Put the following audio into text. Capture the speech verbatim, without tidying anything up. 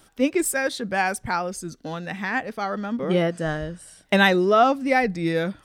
I think it says Shabazz Palace is on the hat, if I remember. Yeah, it does. And I love the idea